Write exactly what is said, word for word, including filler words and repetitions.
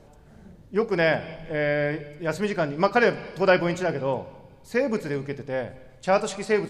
よくね、えー、休み時間に、まあ、彼は東大ボインチだけど生物で受けてて、チャート式生物